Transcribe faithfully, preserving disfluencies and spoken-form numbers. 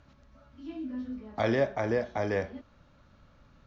але але але